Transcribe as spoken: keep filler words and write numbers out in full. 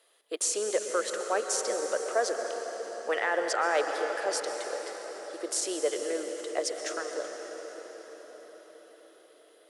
It seemed at first quite still, but presently, when Adam's eye became accustomed to it, he could see that it moved as if trembling.